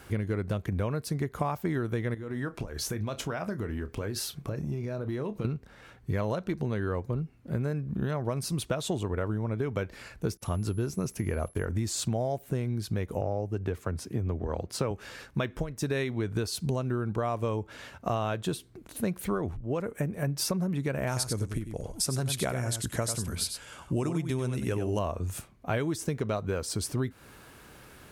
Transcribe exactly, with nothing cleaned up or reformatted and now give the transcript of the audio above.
Going to go to Dunkin' Donuts and get coffee, or are they going to go to your place? They'd much rather go to your place, but you got to be open. You got to let people know you're open, and then, you know, run some specials or whatever you want to do. But there's tons of business to get out there. These small things make all the difference in the world. So my point today with this Blunder and Bravo, uh, just think through what, and, and sometimes you got to ask, ask other people. people. Sometimes, sometimes you got to ask, ask your customers, customers what, what are we doing, doing that you love? I always think about this. There's three